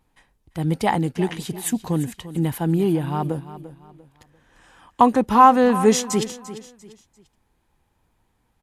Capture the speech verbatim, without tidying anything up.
damit er eine glückliche Zukunft in der Familie habe. Onkel Pavel wischt sich